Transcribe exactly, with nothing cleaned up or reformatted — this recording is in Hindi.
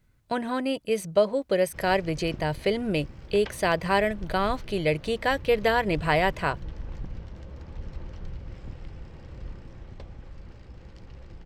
उन्होंने इस बहु पुरस्कार विजेता फिल्म में एक साधारण गाँव की लड़की का किरदार निभाया था।